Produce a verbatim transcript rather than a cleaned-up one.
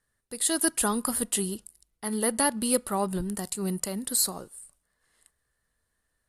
Picture the trunk of a tree and let that be a problem that you intend to solve.